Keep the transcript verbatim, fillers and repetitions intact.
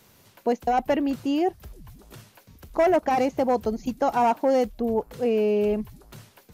pues te va a permitir colocar ese botoncito abajo de tu eh,